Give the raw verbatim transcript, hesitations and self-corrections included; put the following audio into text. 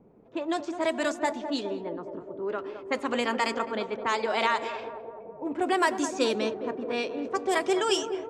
Che non ci sarebbero stati figli nel nostro futuro. Senza voler andare troppo nel dettaglio, era un problema di seme, capite? Il fatto era che lui